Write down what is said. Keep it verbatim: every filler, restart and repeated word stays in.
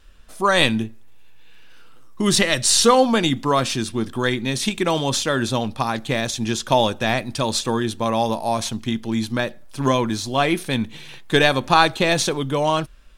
friend who's had so many brushes with greatness, he could almost start his own podcast and just call it that and tell stories about all the awesome people he's met throughout his life, and could have a podcast that would go on